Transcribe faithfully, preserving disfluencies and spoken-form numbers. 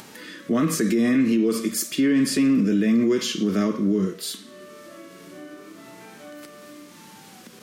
Once again, he was experiencing the language without words.